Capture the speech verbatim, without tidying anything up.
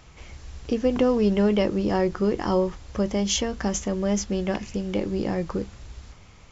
even though we know that we are good our potential customers may not think that we are good